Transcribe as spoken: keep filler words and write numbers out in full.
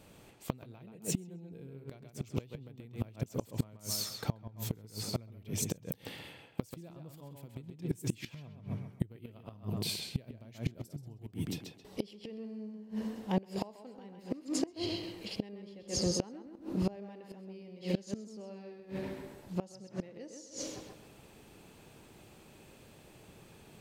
Von Alleinerziehenden äh, gar nicht zu sprechen, bei denen reicht es oftmals kaum für das Allernötigste. Was viele arme Frauen verbindet, ist die Scham über ihre Armut. Hier ein Beispiel aus dem Ruhrgebiet. Ich bin eine Frau von einundfünfzig. Ich nenne mich jetzt Susanne, weil meine Familie nicht wissen soll, was mit mir ist.